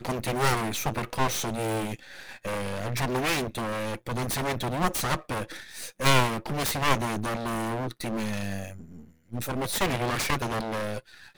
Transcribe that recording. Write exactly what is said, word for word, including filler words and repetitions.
continuare il suo percorso di eh, aggiornamento e potenziamento di WhatsApp. Eh, come si vede dalle ultime informazioni rilasciate dal